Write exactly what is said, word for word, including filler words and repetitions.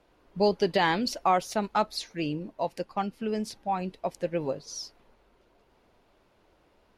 Both the dams are some upstream of the confluence point of the rivers.